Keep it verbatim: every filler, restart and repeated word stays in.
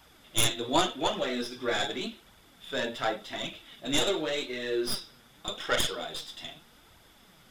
And the one, one way is the gravity-fed type tank, and the other way is a pressurized tank.